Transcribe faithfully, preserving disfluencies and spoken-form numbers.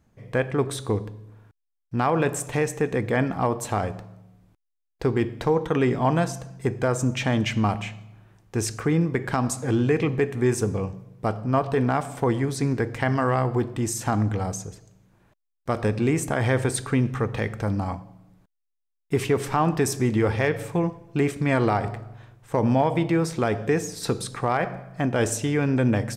That looks good. Now let's test it again outside. To be totally honest, it doesn't change much. The screen becomes a little bit visible, but not enough for using the camera with these sunglasses. But at least I have a screen protector now. If you found this video helpful, leave me a like. For more videos like this, subscribe, and I see you in the next one.